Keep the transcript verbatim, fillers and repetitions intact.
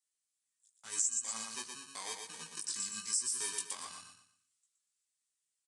Eisenbahnbrücken bauten und betrieben diese Feldbahnen.